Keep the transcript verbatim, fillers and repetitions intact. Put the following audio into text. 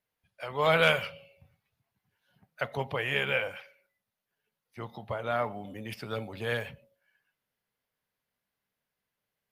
Agora, a companheira que ocupará o ministro da Mulher